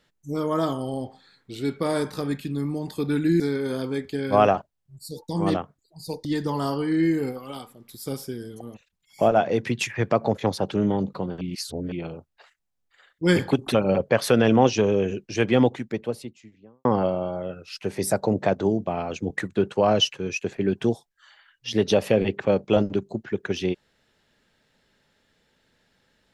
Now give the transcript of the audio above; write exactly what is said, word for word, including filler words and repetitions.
Ouais, voilà, on- je vais pas être avec une montre de luxe, euh, avec euh, Voilà, en sortant mes voilà, en sortillet dans la rue, euh, voilà, enfin tout ça c'est voilà. voilà. Et puis, tu fais pas confiance à tout le monde quand même. Ils sont mis, euh, Ouais, Écoute, euh, personnellement, je, je vais bien m'occuper de toi si tu viens. Euh, je te fais ça comme cadeau. Bah, je m'occupe de toi, je te, je te fais le tour. Je l'ai déjà fait avec euh, plein de couples que j'ai